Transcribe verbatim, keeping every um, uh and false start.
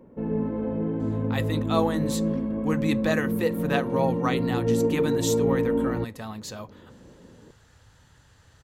I think Owens would be a better fit for that role right now, just given the story they're currently telling. So